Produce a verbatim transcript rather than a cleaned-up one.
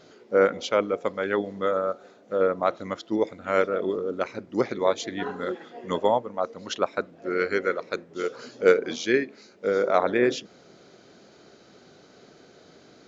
إن شاء الله فما يوم معناتها مفتوح نهار لحد واحد وعشرين نوفمبر، معناتها مش لحد هذا لحد الجاي. علاش؟